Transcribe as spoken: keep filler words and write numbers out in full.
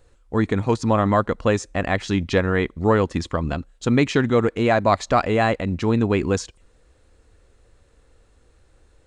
or you can host them on our marketplace and actually generate royalties from them. So make sure to go to A I box dot A I and join the waitlist.